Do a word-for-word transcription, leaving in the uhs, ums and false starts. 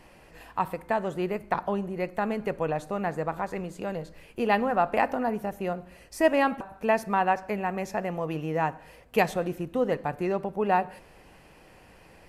afectados directa o indirectamente por las zonas de bajas emisiones y la nueva peatonalización, se vean plasmadas en la mesa de movilidad, que a solicitud del Partido Popular